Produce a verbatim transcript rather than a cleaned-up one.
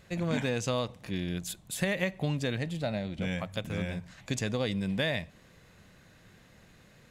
세금에 대해서 그 세액 공제를 해주잖아요, 그죠? 네, 바깥에서는 네. 그 제도가 있는데